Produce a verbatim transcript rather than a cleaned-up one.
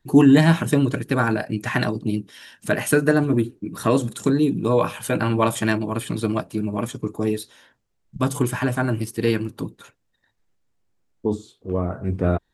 كلها حرفيا مترتبه على امتحان او اتنين. فالاحساس ده لما بي... خلاص بيدخل لي، اللي هو حرفيا انا ما بعرفش انام، ما بعرفش انظم وقتي، ما بعرفش اكل كويس، بدخل في حاله فعلا هستيريه من التوتر. بص هو انت